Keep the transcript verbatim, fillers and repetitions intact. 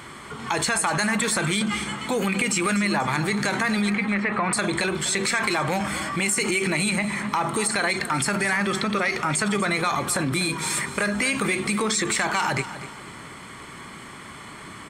अच्छा साधन है जो सभी को उनके जीवन में लाभान्वित करता है। निम्नलिखित में से कौन सा विकल्प शिक्षा के लाभों में से एक नहीं है? आपको इसका राइट आंसर देना है दोस्तों। तो राइट आंसर जो बनेगा ऑप्शन बी, प्रत्येक व्यक्ति को शिक्षा का अधिकार।